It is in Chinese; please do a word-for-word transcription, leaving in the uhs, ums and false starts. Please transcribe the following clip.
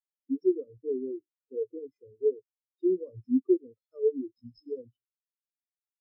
图书馆柜位可供选购金管局各种刊物及纪念品。